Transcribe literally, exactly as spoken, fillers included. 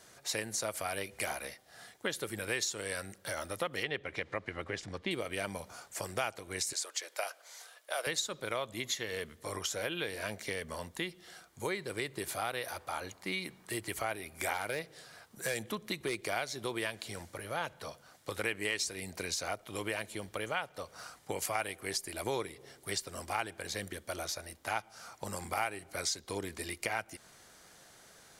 senza fare gare. Questo fino adesso è andato bene perché proprio per questo motivo abbiamo fondato queste società. Adesso però dice Bruxelles e anche Monti, voi dovete fare appalti, dovete fare gare in tutti quei casi dove anche un privato potrebbe essere interessato, dove anche un privato può fare questi lavori. Questo non vale per esempio per la sanità o non vale per settori delicati.